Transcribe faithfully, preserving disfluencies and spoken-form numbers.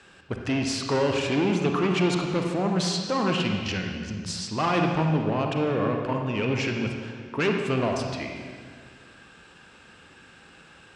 With these skull shoes, the creatures could perform astonishing journeys and slide upon the water or upon the ocean with great velocity.